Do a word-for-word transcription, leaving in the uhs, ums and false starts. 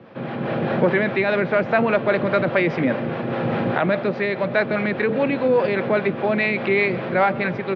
Posteriormente llegan las personas SAMU, las cuales contratan el fallecimiento. Al momento se contacta con el Ministerio Público, el cual dispone que trabaje en el sitio